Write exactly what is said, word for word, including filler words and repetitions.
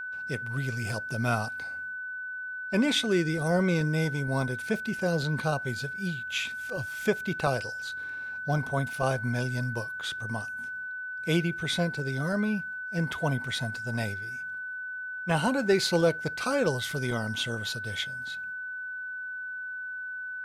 It really helped them out. Initially, the Army and Navy wanted fifty thousand copies of each of fifty titles, one point five million books per month, eighty percent to the Army and twenty percent to the Navy. Now, how did they select the titles for the Armed Service editions?